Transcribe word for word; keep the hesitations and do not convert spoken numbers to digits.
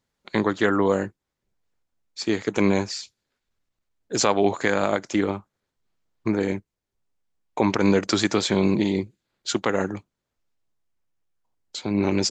en cualquier lugar, si es que tenés esa búsqueda activa de comprender tu situación y superarlo. O sea, no